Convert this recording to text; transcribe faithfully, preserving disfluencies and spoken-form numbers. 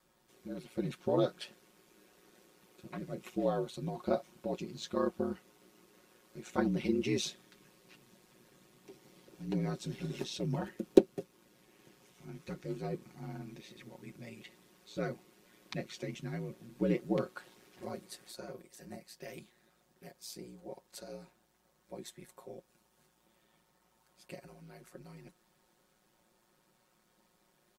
There's the finished product. Took me about four hours to knock up. Bodgett and Scarper. I found the hinges. I knew I had some hinges somewhere. I dug those out, and this is what we've made. So, next stage now, will it work? Right, so it's the next day. Let's see what uh, voice we've caught. It's getting on now for nine o'clock.